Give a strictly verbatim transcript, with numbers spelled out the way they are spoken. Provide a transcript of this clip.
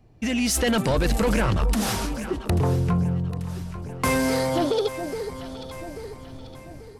Videli ste napoved programa.